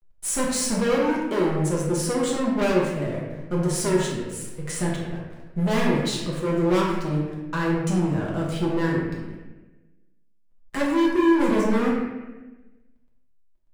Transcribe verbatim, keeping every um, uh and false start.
Such surveillance ends as the social welfare of the socialists, et cetera, vanish before the lofty idea of humanity. Everything that is not